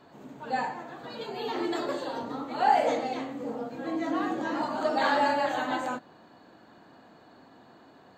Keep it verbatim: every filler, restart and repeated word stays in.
Enggak. Ini bersama. Oi. Di penjara. Sama-sama.